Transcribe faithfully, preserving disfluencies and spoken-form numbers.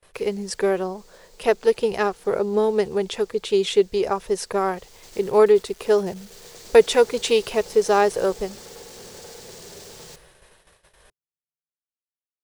in his girdle, kept looking out for a moment when Chokichi should be off his guard in order to kill him, but Chokichi kept his eyes open.